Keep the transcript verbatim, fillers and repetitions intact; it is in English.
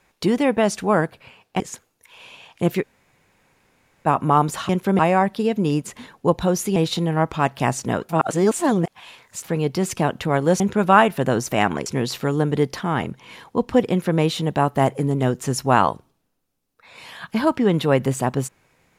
do their best work. And if you're about mom's hierarchy of needs, we'll post the information in our podcast notes. Bring a discount to our list and provide for those families for a limited time. We'll put information about that in the notes as well. I hope you enjoyed this episode.